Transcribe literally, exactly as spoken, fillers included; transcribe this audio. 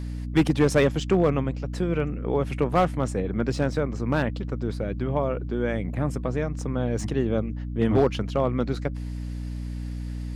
Vilket jag säger, jag förstår nomenklaturen och jag förstår varför man säger det, men det känns ju ändå så märkligt att du säger du har du är en cancerpatient som är skriven vid en vårdcentral, men du ska